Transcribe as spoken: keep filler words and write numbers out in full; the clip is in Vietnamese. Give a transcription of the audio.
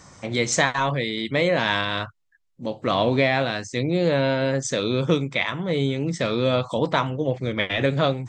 về sau thì mấy là bộc lộ ra là những ờ, sự hương cảm hay những sự ờ, khổ tâm của một người mẹ đơn thân.